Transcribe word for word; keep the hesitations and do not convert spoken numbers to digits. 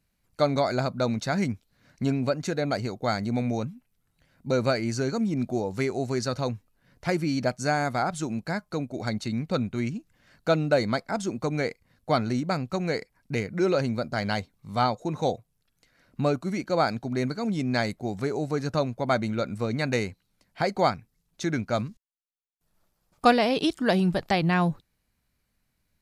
còn gọi là hợp đồng trá hình, nhưng vẫn chưa đem lại hiệu quả như mong muốn. Bởi vậy, dưới góc nhìn của vê o vê Giao thông, thay vì đặt ra và áp dụng các công cụ hành chính thuần túy, cần đẩy mạnh áp dụng công nghệ, quản lý bằng công nghệ để đưa loại hình vận tải này vào khuôn khổ. Mời quý vị các bạn cùng đến với góc nhìn này của vê o vê Giao thông qua bài bình luận với nhan đề Hãy quản, chứ đừng cấm. Có lẽ ít loại hình vận tải nào